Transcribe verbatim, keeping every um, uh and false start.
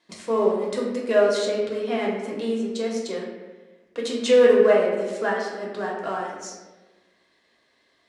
forward and took the girl's shapely hand with an easy gesture, but she drew it away with a flash of her black eyes.